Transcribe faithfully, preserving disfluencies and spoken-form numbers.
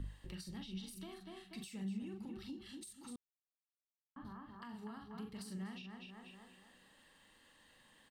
personnage et j'espère que tu as mieux compris ce qu'on va avoir des personnages